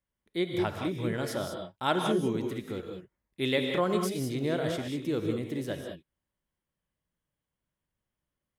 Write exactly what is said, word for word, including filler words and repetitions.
एक धाकली भयण आसा, आरजू गोवित्रीकर, इलॅक्ट्रॉनिक्स इंजिनियर आशिल्ली ती अभिनेत्री जाली.